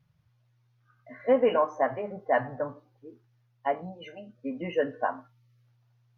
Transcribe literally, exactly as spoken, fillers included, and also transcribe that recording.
Révélant sa véritable identité, Ali jouit des deux jeunes femmes.